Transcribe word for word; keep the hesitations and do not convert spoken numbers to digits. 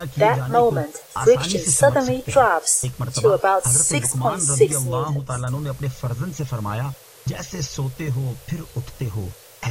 That moment, friction suddenly drops to about six point six meters. जैसे सोते हो फिर उठते हो